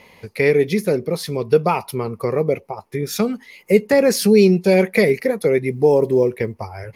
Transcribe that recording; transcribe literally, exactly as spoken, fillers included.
che è il regista del prossimo The Batman con Robert Pattinson, e Terence Winter, che è il creatore di Boardwalk Empire.